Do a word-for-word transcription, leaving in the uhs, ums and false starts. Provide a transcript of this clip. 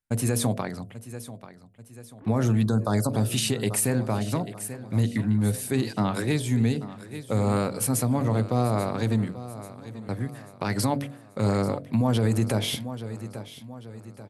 Automatisation, par exemple. Moi, je lui donne par exemple un fichier Excel, par exemple, mais il me fait un résumé. Euh, sincèrement, j'aurais pas rêvé mieux. T'as vu? Par exemple, euh, moi j'avais des tâches.